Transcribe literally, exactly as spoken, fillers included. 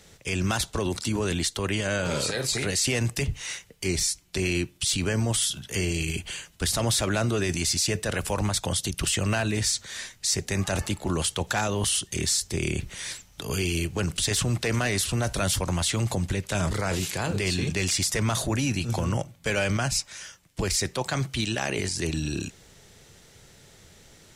el más productivo de la historia ser, sí. reciente. Este, si vemos, eh, pues estamos hablando de diecisiete reformas constitucionales, setenta artículos tocados, este, eh, bueno, pues es un tema, es una transformación completa radical del, ¿sí? del sistema jurídico, uh-huh. ¿no? Pero además, pues se tocan pilares del